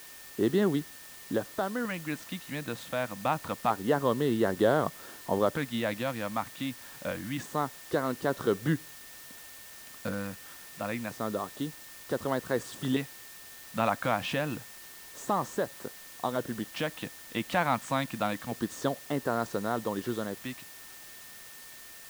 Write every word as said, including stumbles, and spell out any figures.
Eh bien oui, le fameux Wayne Gretzky qui vient de se faire battre par Jaromir Jagr. On vous rappelle que Jagr il a marqué euh, huit cent quarante-quatre buts euh, dans la Ligue nationale de hockey, quatre-vingt-treize filets dans la K H L, cent sept en République tchèque et quarante-cinq dans les compétitions internationales, dont les Jeux olympiques